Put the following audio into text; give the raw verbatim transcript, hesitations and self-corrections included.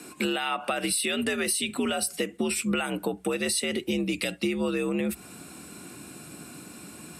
La aparición de vesículas de pus blanco puede ser indicativo de una enfermedad.